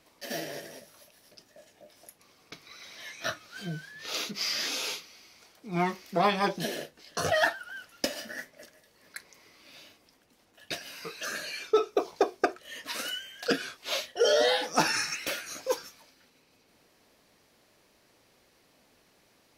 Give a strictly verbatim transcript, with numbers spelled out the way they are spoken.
응, 많이 하지.